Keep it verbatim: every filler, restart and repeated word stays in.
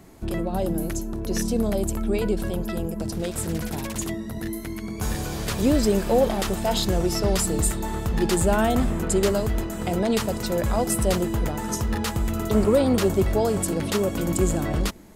environment to stimulate creative thinking that makes an impact. Using all our professional resources, we design, develop and manufacture outstanding products, ingrained with the quality of European design